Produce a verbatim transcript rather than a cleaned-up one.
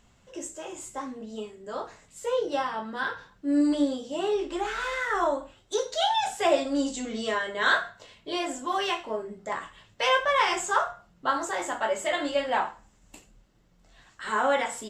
que ustedes están viendo se llama Miguel Grau. ¿Y quién es él, mi Juliana? Les voy a contar. Pero para eso vamos a desaparecer a Miguel Grau. Ahora sí,